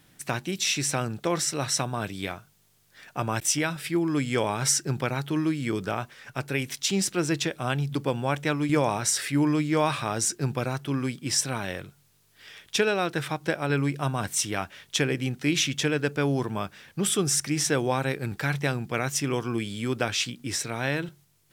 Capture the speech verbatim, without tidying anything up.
statici și s-a întors la Samaria. Amația, fiul lui Ioas, împăratul lui Iuda, a trăit cincisprezece ani după moartea lui Ioas, fiul lui Ioahaz, împăratul lui Israel. Celelalte fapte ale lui Amația, cele dintâi și cele de pe urmă, nu sunt scrise oare în cartea împăraților lui Iuda și Israel?